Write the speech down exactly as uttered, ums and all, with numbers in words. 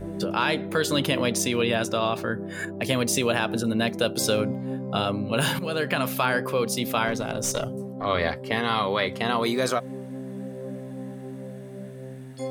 So I personally can't wait to see what he has to offer. I can't wait to see what happens in the next episode, um, what, what other kind of fire quotes he fires at us. So. Oh, yeah. Cannot wait. Cannot wait. You guys are...